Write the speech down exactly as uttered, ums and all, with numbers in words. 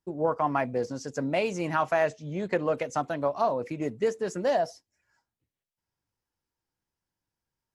work on my business. It's amazing how fast you could look at something and go, oh, if you did this, this, and this,